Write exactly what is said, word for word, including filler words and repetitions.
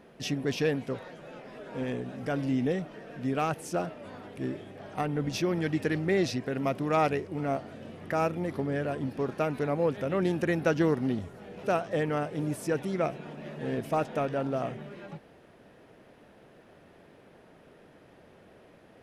cinquecento eh, galline di razza che hanno bisogno di tre mesi per maturare una carne come era importante una volta, non in trenta giorni. Questa è una iniziativa eh, fatta dalla